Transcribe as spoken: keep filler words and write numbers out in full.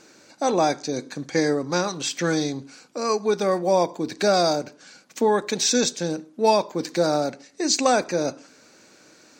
I like to compare a mountain stream uh, with our walk with God. For a consistent walk with God is like a